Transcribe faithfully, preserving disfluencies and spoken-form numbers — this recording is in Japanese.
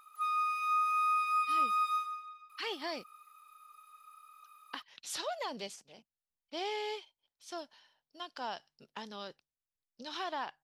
はい。はいはい。あ、そうなんですね。ええ、そう、なんか、あの、野原、